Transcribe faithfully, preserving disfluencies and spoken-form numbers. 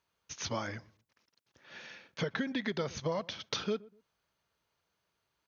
zwei. Verkündige das Wort, tritt